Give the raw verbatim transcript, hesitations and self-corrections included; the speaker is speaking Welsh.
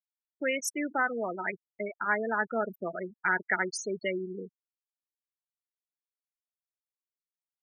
Cwest yw farwolaeth ei ail-agor ddoe ar gais ei deulu.